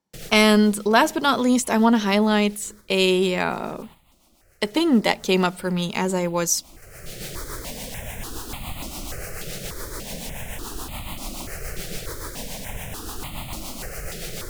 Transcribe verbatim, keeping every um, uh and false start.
And last but not least, I want to highlight a uh, a thing that came up for me as I was